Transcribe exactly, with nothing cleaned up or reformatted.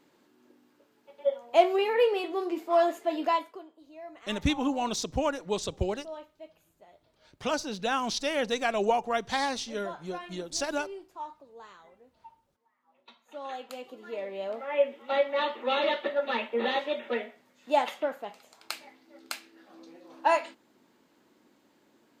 And we already made one before this, but you guys couldn't hear him. And the people who want to support it will support it. So I fixed it. Plus, it's downstairs. They got to walk right past your your, your setup. You talk loud, so like they can hear you. My my mouth right up in the mic. Is that good for you? Yes, perfect. All right.